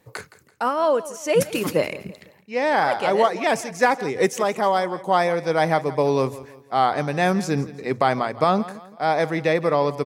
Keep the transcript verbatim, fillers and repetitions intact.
Oh, it's a safety thing. Yeah. I I wa- yes, exactly. It's like how I require that I have a bowl of uh, M and M's in, by my bunk uh, every day, but all of the